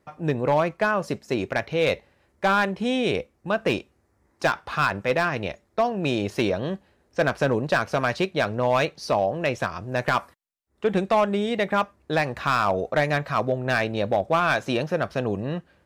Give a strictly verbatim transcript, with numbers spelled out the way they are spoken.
หนึ่งร้อยเก้าสิบสี่ประเทศการที่มติจะผ่านไปได้เนี่ยต้องมีเสียงสนับสนุนจากสมาชิกอย่างน้อยสองในสามนะครับจนถึงตอนนี้นะครับแหล่งข่าวรายงานข่าววงในเนี่ยบอกว่าเสียงสนับสนุน